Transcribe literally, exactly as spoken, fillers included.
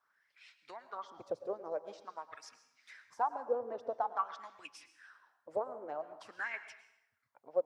Дом должен быть устроен аналогичным образом. Самое главное, что там должно быть. Ванная, он начинает вот